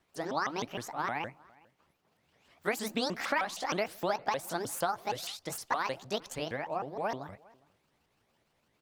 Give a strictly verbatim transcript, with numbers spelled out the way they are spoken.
The lawmakers are versus being crushed underfoot by some selfish, despotic dictator or warlord.